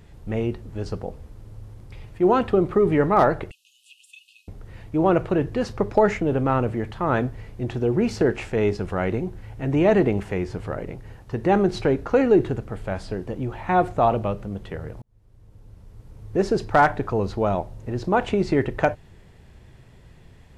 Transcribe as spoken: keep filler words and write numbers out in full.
made visible. If you want to improve your mark, you want to put a disproportionate amount of your time into the research phase of writing and the editing phase of writing to demonstrate clearly to the professor that you have thought about the material. This is practical as well. It is much easier to cut